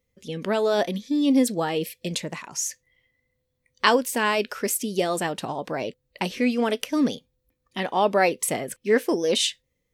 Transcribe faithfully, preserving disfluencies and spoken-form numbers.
the umbrella, and he and his wife enter the house. Outside, Christy yells out to Albright, "I hear you want to kill me." And Albright says, "You're foolish."